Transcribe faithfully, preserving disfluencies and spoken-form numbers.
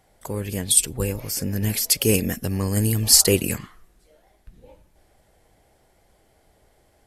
Scored against Wales in the next game at the Millennium Stadium.